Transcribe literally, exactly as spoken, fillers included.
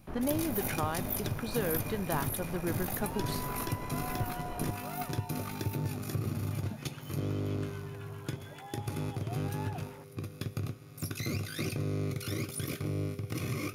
The name of the tribe is preserved in that of the river Caboose.